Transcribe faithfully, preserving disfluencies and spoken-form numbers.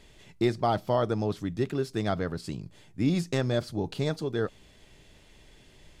It's by far the most ridiculous thing I've ever seen. These M Fs will cancel their